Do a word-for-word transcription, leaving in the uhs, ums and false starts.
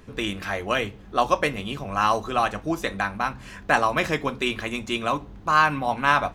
ตีนใครเว้ยเราก็เป็นอย่างนี้ของเราคือเราอาจจะพูดเสียงดังบ้างแต่เราไม่เคยกวนตีนใครจริงๆแล้วป้านมองหน้าแบบ